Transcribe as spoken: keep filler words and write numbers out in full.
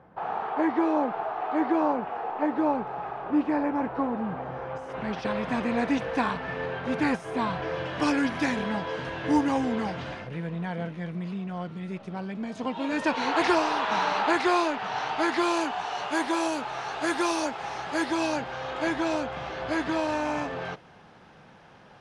E gol, e gol, e gol. Michele Marconi, specialità della ditta, di testa, palo interno, uno a uno. Arrivano in area Arghermellino e Benedetti, palla in mezzo, colpo di testa, e gol, e gol, e gol, e gol, e gol, e gol, e gol, e gol.